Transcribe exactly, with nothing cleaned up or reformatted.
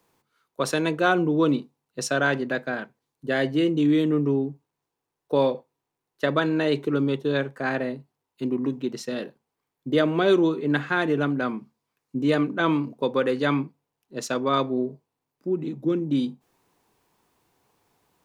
ko Senegal ndu woni e saraji Dakar jajendi wendu ndu ko cabannai kilometer kare e ndu luggidi seeda. Ndiyam mayru ina haadi lamɗam ndiyam ɗam ko boɗe jam e sababu puudi gondi